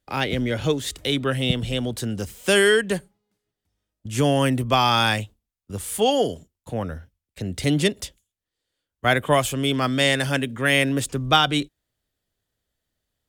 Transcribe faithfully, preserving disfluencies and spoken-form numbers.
I am your host, Abraham Hamilton the third, joined by the full corner contingent. Right across from me, my man, one hundred grand, Mister Bobby.